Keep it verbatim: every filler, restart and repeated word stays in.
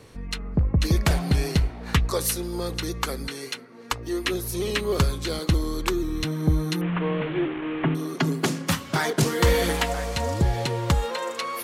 Big money, cause my big money. You go see what I go do for you. I pray